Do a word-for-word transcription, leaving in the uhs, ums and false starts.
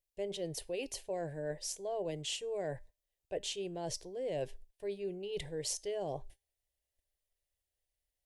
Vengeance waits for her, slow and sure, but she must live, for you need her still.